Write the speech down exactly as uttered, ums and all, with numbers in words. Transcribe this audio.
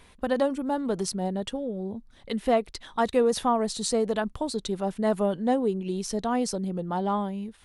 but I don't remember this man at all. In fact, I'd go as far as to say that I'm positive I've never knowingly set eyes on him in my life.